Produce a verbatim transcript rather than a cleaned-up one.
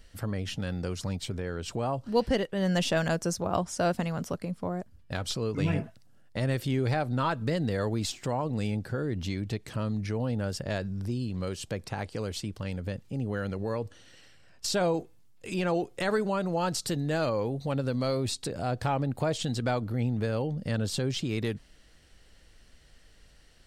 information, and those links are there as well. We'll put it in the show notes as well, so if anyone's looking for it. Absolutely. Right. And if you have not been there, we strongly encourage you to come join us at the most spectacular seaplane event anywhere in the world. So, you know, everyone wants to know one of the most uh, common questions about Greenville and associated